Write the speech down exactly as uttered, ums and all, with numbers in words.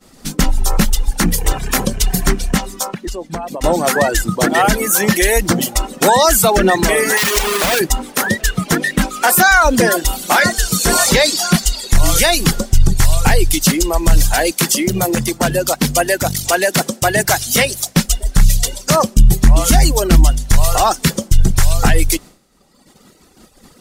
Isokubaba bawungakwazi ubani. Angizingeni. Woza wena mama. Hey. Asambe. Hayi. Yey. Yey. Hayi gijima man, hayi gijima ngithi baleka, baleka, baleka, baleka. Yey. Oh. Yey wena man. Ah. Hayi